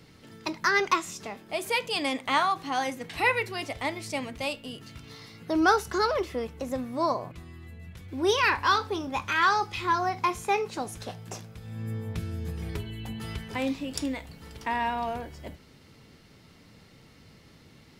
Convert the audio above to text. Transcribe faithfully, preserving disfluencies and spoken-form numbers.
And I'm Esther. Dissecting an owl palate is the perfect way to understand what they eat. Their most common food is a vole. We are opening the Owl Palate Essentials Kit. I am taking out a